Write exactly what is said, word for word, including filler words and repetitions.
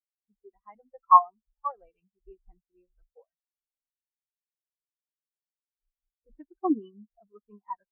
You see the height of the column correlating with the intensity of the force. The typical means of looking at a